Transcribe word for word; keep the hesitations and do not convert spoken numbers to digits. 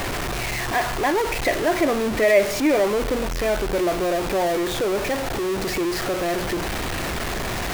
Ah, ma non che, cioè, non che non mi interessi, io ero molto emozionato per laboratorio, solo che appunto si è riscoperto